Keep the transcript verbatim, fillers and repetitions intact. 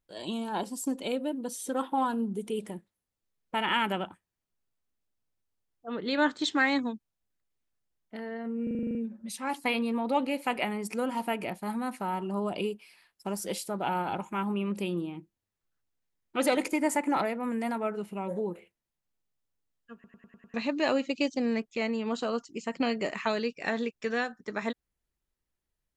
يعني على اساس نتقابل، بس راحوا عند تيتا، فانا قاعده بقى. طب ليه ما رحتيش معاهم؟ أم، مش عارفه، يعني الموضوع جه فجاه، نزلوا لها فجاه، فاهمه؟ فاللي هو ايه، خلاص قشطه بقى اروح معاهم يوم تاني يعني. عاوزه اقولك تيتا ساكنه قريبه مننا برضو في العبور. بحب قوي فكرة انك يعني ما شاء الله تبقي ساكنة ج- حواليك اهلك كده، بتبقى حلوة.